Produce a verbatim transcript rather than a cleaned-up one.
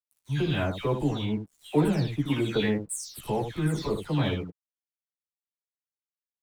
ഒരു ലാപ്ടോപ്പ് വാങ്ങി ഒരാഴ്ചയ്ക്കുള്ളിൽ തന്നെ സോഫ്റ്റ്വെയർ പ്രശ്നമായിരുന്നു.